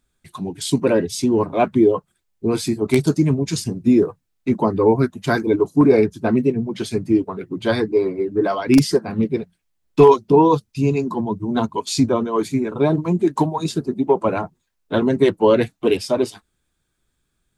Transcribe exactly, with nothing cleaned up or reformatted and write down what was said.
es como que súper agresivo, rápido. Y vos decís, ok, esto tiene mucho sentido. Y cuando vos escuchás el de la lujuria, este también tiene mucho sentido. Y cuando escuchás el de, de la avaricia, también tiene... Todo, todos tienen como que una cosita donde vos decís, realmente, ¿cómo hizo este tipo para realmente poder expresar esas